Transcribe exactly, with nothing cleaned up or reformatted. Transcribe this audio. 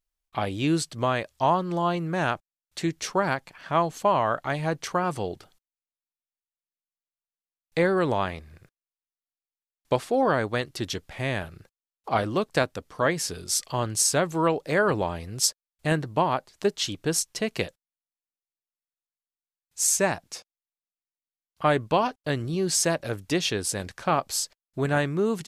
I used my online map to track how far I had traveled. Airline. Before I went to Japan, I looked at the prices on several airlines and bought the cheapest ticket. Set. I bought a new set of dishes and cups when I moved